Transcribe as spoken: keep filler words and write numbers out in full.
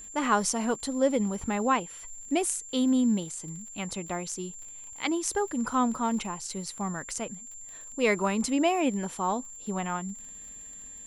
"The house I hope to live in with my wife, Miss Amy Mason," answered Darcy, and he spoke in calm contrast to his former excitement. "We are going to be married in the fall," he went on.